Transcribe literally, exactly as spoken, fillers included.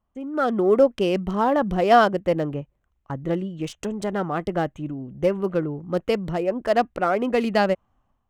Cinema ನೋಡೋಕೆ ಭಾಳ ಭಯ ಆಗತ್ತೆ ನಂಗೆ. ಅದ್ರಲ್ಲಿ ಎಷ್ಟೊಂದ್ ಜನ ಮಾಟಗಾತೀರು, ದೆವ್ವಗಳು ಮತ್ತೆ ಭಯಂಕರ ಪ್ರಾಣಿಗಳಿದಾವೆ.